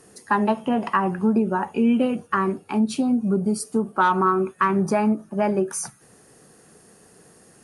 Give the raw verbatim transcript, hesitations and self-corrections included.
Conducted at Gudiva yielded an ancient Buddhist stupa mound and Jain relics.